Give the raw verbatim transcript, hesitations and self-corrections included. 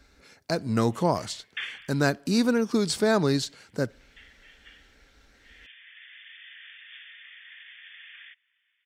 at no cost. And that even includes families that